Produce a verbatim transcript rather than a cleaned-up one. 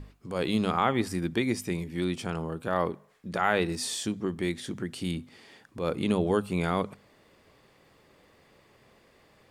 But, you know, obviously the biggest thing, if you're really trying to work out, diet is super big, super key. But, you know, working out,